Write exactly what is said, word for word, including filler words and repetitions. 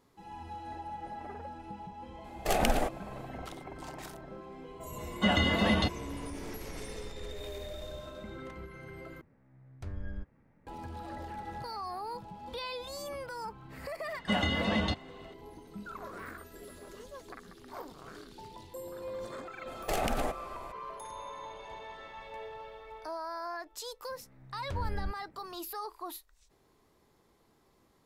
Chicos, algo anda mal con mis ojos.